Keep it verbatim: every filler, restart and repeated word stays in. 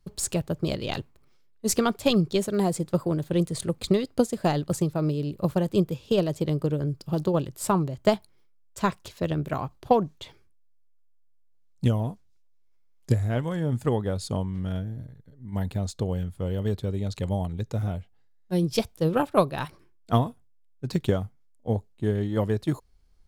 uppskattat mer hjälp. Hur ska man tänka i sådana här situationer för att inte slå knut på sig själv och sin familj och för att inte hela tiden gå runt och ha dåligt samvete? Tack för en bra podd. Ja, det här var ju en fråga som man kan stå inför. Jag vet ju att det är ganska vanligt det här. Det var en jättebra fråga. Ja, det tycker jag. Och jag vet ju